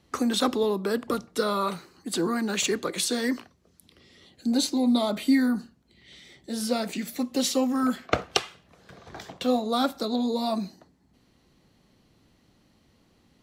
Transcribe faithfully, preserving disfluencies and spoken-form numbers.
Clean this up a little bit, but uh, it's a really nice shape, like I say. And this little knob here is uh, if you flip this over to the left, the little um,